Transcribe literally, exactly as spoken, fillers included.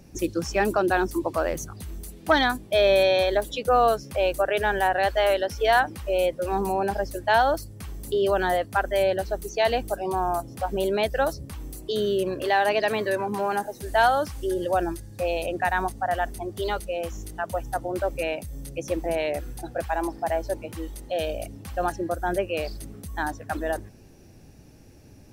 institución. Contanos un poco de eso. Bueno, eh, los chicos eh, corrieron la regata de velocidad, eh, tuvimos muy buenos resultados y bueno, de parte de los oficiales corrimos dos mil metros y, y la verdad que también tuvimos muy buenos resultados y bueno, eh, encaramos para el argentino, que es la puesta a punto, que, que siempre nos preparamos para eso, que es eh, lo más importante, que nada, es el campeonato.